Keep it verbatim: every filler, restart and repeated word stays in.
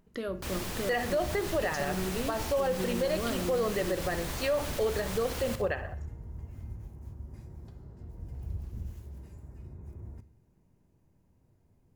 Tras dos temporadas, pasó al primer equipo donde permaneció otras dos temporadas.